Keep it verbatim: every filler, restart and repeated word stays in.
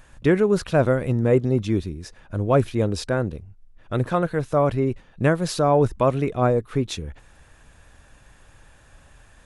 Deirdre was clever in maidenly duties and wifely understanding, and Connachar thought he never saw with bodily eye a creature